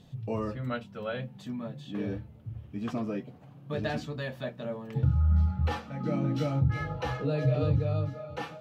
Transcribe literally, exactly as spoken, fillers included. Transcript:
Or too much delay. Too much. Yeah. yeah. It just sounds like. But that's what the effect that I wanted to do. Let go, let go, let go, let go.